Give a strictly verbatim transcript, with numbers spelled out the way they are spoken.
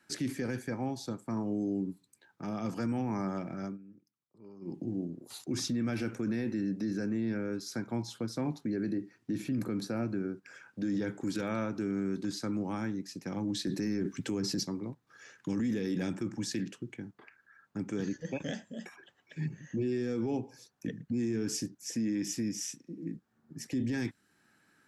ce qui fait référence, enfin, au, à, à vraiment à, à, au, au cinéma japonais des, des années cinquante soixante, où il y avait des, des films comme ça, de, de yakuza, de, de samouraï, et cetera, où c'était plutôt assez sanglant. Bon, lui, il a, il a un peu poussé le truc, un peu à l'extrême. Mais euh, bon, mais, euh, c'est, c'est, c'est, c'est, ce qui est bien